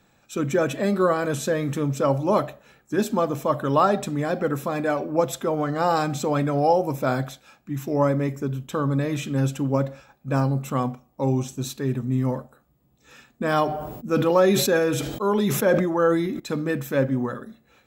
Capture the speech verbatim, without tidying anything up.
So Judge Engoron is saying to himself, look, this motherfucker lied to me. I better find out what's going on so I know all the facts before I make the determination as to what Donald Trump owes the state of New York. Now, the delay says early February to mid-February.